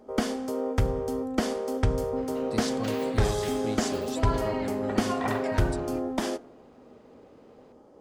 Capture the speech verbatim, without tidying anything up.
Despite years of research, the problem remained untreated.